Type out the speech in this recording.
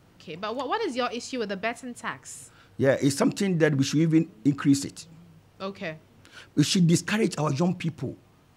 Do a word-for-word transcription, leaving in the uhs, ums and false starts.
Okay, but what, what is your issue with the betting tax? Yeah, it's something that we should even increase it. Okay. We should discourage our young people